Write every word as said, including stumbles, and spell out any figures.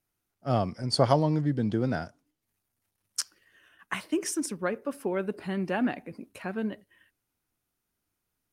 Um, and so how long have you been doing that? I think since right before the pandemic. I think Kevin